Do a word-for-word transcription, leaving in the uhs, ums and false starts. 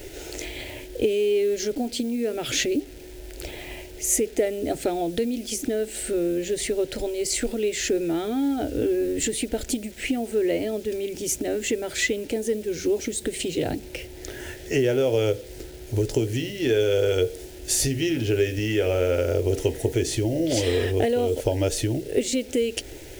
Et je continue à marcher. Cette année, enfin, en deux mille dix-neuf, euh, je suis retournée sur les chemins. Euh, je suis partie du Puy-en-Velay en deux mille dix-neuf. J'ai marché une quinzaine de jours jusqu'à Figeac. Et alors, euh, votre vie euh, civile, j'allais dire, euh, votre profession, euh, votre alors, formation? J'étais